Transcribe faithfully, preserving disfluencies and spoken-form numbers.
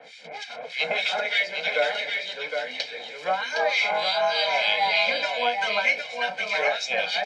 Right, right. You don't want the light, nothing else.